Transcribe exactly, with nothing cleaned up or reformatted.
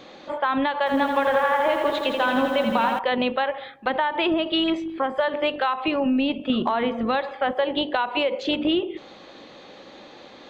सामना करना पड़ रहा है। कुछ किसानों से बात करने पर बताते हैं कि इस फसल से काफी उम्मीद थी और इस वर्ष फसल की काफी अच्छी थी।